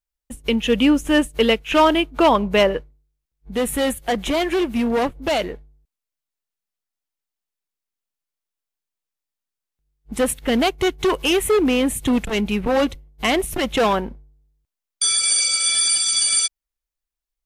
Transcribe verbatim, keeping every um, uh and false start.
introduces electronic gong bell. This is a general view of bell. Just connect it to A C mains two hundred twenty volt and switch on.